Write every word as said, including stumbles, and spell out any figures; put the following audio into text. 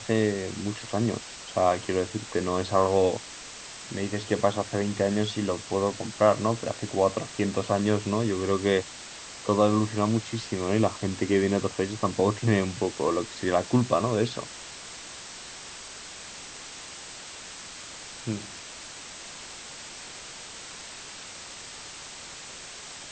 hace muchos años. O sea, quiero decirte, no es algo... Me dices que pasa hace veinte años y lo puedo comprar, ¿no? Pero hace cuatrocientos años, ¿no? Yo creo que todo ha evolucionado muchísimo, ¿no? Y la gente que viene de otros países tampoco tiene un poco lo que sería la culpa, ¿no? De eso. Mm.